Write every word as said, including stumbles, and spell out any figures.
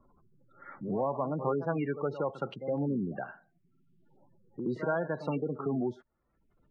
모압 왕은 더 이상 이룰 것이 없었기 때문입니다. 이스라엘 백성들은 그 모습